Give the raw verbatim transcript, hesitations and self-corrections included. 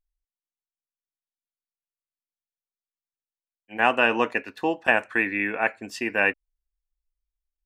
Now that I look at the toolpath preview, I can see that I